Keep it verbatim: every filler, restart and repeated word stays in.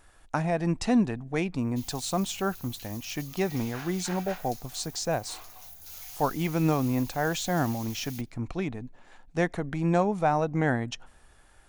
I had intended waiting until some circumstance should give me a reasonable hope of success, for even though the entire ceremony should be completed, there could be no valid marriage